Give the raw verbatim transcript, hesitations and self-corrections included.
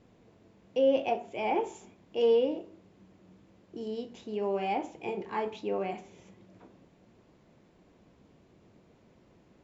A X S A E T O S and I P O S